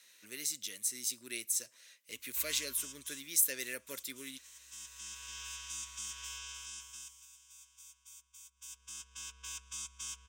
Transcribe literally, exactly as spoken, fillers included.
le esigenze di sicurezza. È più facile dal suo punto di vista avere rapporti politici